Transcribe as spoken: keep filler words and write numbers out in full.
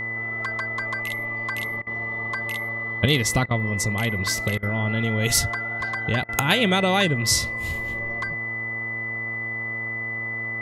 I need to stock up on some items later on anyways. Yeah, I am out of items.